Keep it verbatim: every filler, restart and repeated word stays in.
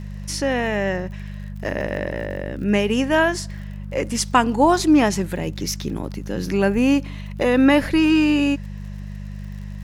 ε, ε, μερίδας ε, της παγκόσμιας εβραϊκής κοινότητας, δηλαδή ε, μέχρι